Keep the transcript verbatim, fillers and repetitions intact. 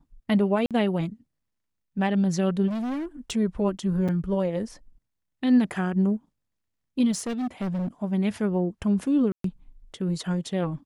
And away they went, Mademoiselle D'Oliva to report to her employers, and the Cardinal, in a seventh heaven of ineffable tomfoolery, to his hotel.